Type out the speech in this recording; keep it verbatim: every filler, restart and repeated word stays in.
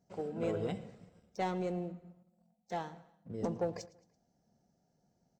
គូមានចាមានចាបំពង់